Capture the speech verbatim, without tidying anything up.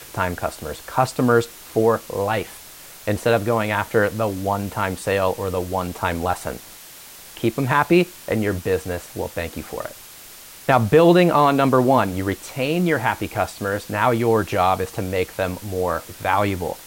lifetime customers, customers for life, instead of going after the one-time sale or the one-time lesson. Keep them happy and your business will thank you for it. Now, building on number one, you retain your happy customers. Now your job is to make them more valuable.